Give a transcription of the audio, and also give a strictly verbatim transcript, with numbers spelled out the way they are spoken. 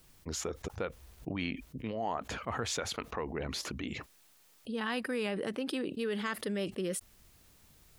that that we want our assessment programs to be. Yeah, I agree. I, I think you you would have to make the